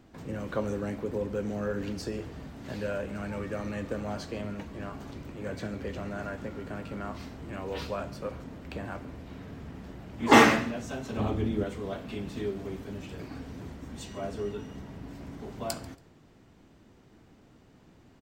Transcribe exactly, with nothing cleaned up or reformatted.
you know, come to the rink with a little bit more urgency. And, uh, you know, I know we dominated them last game, and, you know, you got to turn the page on that, and I think we kind of came out, you know, a little flat, so it can't happen. You said in that sense, I know how good you guys were like game two, the way you finished it. Were you surprised, or was it a little flat?